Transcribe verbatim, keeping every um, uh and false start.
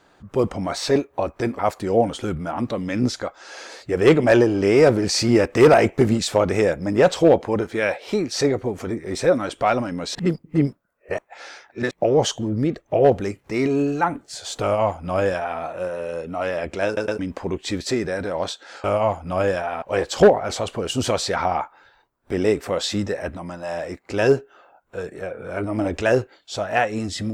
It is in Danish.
både på mig selv og den haft i årenes løb med andre mennesker. Jeg ved ikke, om alle læger vil sige, at det er der ikke bevis for det her, men jeg tror på det, for jeg er helt sikker på, for det, især når jeg spejler mig i mig selv, ja, overskud, mit overblik, det er langt større, når jeg, øh, når jeg er glad. Min produktivitet er det også større, når jeg, og jeg tror altså også på, jeg synes også, jeg har belæg for at sige det, at når man er et glad, øh, når man er glad, så er ens